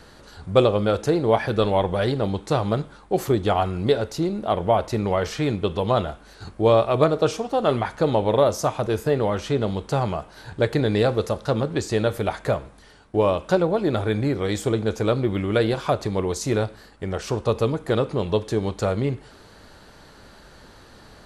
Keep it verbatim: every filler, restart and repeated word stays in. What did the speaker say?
بلغ مئتين وواحد وأربعين متهما أفرج عن مئتين وأربعة وعشرين بالضمانة. وأبانت الشرطة أن المحكمة براءة ساحة اثنين وعشرين متهمة، لكن النيابة قامت باستئناف الأحكام. وقال والي نهر النيل رئيس لجنة الأمن بالولاية حاتم الوسيلة إن الشرطة تمكنت من ضبط متهمين